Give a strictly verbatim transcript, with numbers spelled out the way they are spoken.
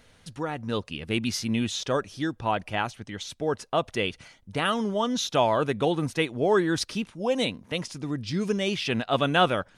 It's Brad Milkey of A B C News Start Here podcast with your sports update. Down one star, the Golden State Warriors keep winning thanks to the rejuvenation of another.